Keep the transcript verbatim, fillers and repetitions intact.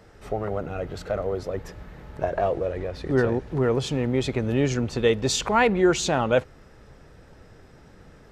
Former Wet Nut, I just kind of always liked that outlet, I guess you could we were, say. We were listening to music in the newsroom today. Describe your sound. I've